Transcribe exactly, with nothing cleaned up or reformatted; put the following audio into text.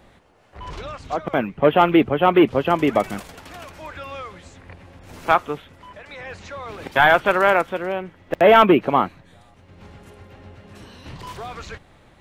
Buckman, push on B, push on B, push on B, Buckman. Top this. Guy outside of red, outside of red. Stay on B, come on.